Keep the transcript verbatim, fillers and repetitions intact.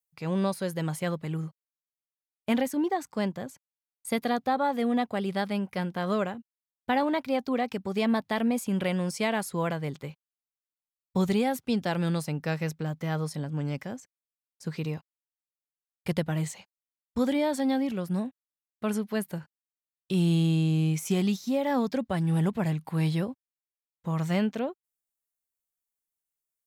que un oso es demasiado peludo. En resumidas cuentas, se trataba de una cualidad encantadora para una criatura que podía matarme sin renunciar a su hora del té. ¿Podrías pintarme unos encajes plateados en las muñecas?, sugirió. ¿Qué te parece? Podrías añadirlos, ¿no? Por supuesto. ¿Y si eligiera otro pañuelo para el cuello? ¿Por dentro?